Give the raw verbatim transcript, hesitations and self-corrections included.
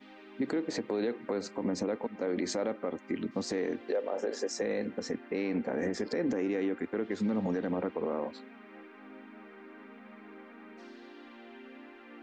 Yo creo que se podría pues comenzar a contabilizar a partir, no sé, ya más del sesenta, setenta, desde setenta diría yo, que creo que es uno de los mundiales más recordados.